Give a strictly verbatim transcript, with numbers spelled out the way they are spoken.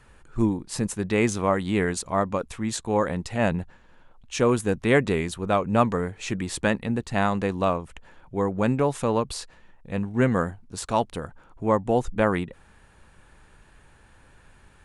who, since the days of our years are but threescore and ten, chose that their days without number should be spent in the town they loved, were Wendell Phillips and Rimmer the sculptor, who are both buried